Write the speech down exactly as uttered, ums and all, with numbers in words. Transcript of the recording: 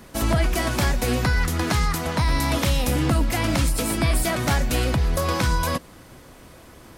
Только Барби. Ну-ка, не стесняйся, Барби.